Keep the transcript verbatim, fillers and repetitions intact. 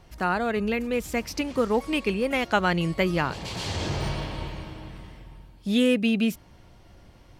गिरफ्तार और इंग्लैंड में सेक्सटिंग को रोकने के लिए नए कवानीन तैयार। ये बीबीसी